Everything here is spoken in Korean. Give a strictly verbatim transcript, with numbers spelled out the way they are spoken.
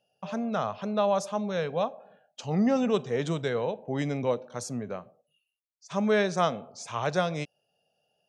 한나, 한나와 사무엘과 정면으로 대조되어 보이는 것 같습니다. 사무엘상 사 장이